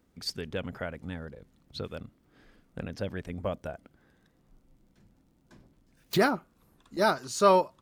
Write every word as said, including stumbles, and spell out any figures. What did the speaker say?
It's the Democratic narrative. So then, then it's everything but that. Yeah. Yeah. So